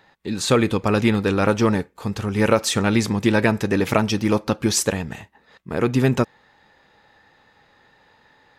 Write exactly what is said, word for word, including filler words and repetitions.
il solito paladino della ragione contro l'irrazionalismo dilagante delle frange di lotta più estreme, ma ero diventato